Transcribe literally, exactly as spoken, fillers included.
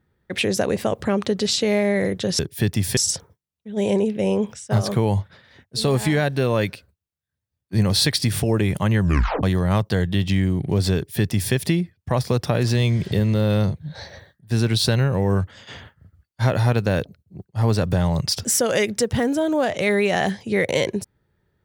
scriptures that we felt prompted to share, or just fifty fifty. Really anything. So that's cool. So yeah. If you had to like, you know, sixty forty on your move while you were out there, did you, was it fifty fifty proselytizing in the visitor center, or how, how did that, how was that balanced? So it depends on what area you're in.